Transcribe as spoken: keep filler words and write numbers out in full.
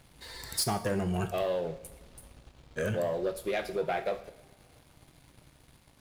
It's not there no more. Oh. Yeah. Well, let's. We have to go back up.